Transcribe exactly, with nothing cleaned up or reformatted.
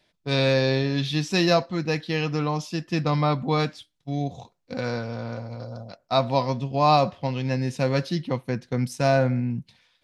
Euh, j'essaye un peu d'acquérir de l'anxiété dans ma boîte pour euh, avoir droit à prendre une année sabbatique, en fait. Comme ça, hum,